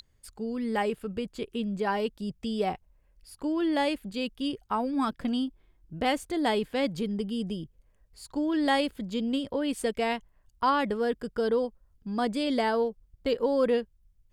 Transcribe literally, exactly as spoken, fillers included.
school life बिच्च enjoy कीती ऐ स्कूल लाइफ जेह्की अ'ऊं आखनी बैस्ट लाइफ ऐ जिंदगी दी स्कूल लाइफ जिन्नी होई सकै हार्ड वर्क करो मजे लैओ ते होर